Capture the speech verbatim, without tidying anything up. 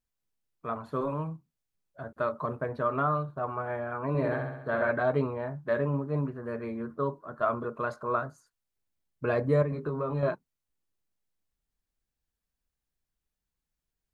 langsung atau konvensional sama yang ini ya, cara daring ya. Daring mungkin bisa dari YouTube atau ambil kelas-kelas belajar gitu Bang ya.